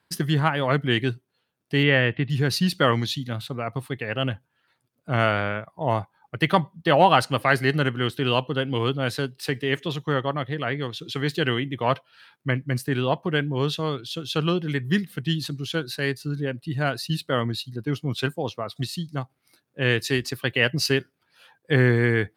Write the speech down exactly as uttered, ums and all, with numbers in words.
vi har i øjeblikket, det er, det er de her Sea Sparrow-missiler, som der er på fregatterne. Uh, og og det, kom, det overraskede mig faktisk lidt, når det blev stillet op på den måde. Når jeg så tænkte efter, så kunne jeg godt nok heller ikke, så, så vidste jeg det jo egentlig godt. Men, men stillet op på den måde, så, så, så lød det lidt vildt, fordi, som du selv sagde tidligere, de her Sea Sparrow-missiler, det er jo sådan nogle selvforsvarsmissiler uh, til, til fregatten selv. Uh,